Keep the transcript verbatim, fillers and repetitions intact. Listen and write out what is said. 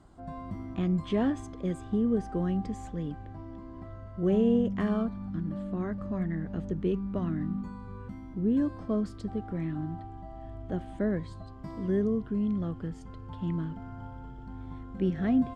And just as he was going to sleep, way out on the far corner of the big barn, real close to the ground, the first little green locust came up. Behind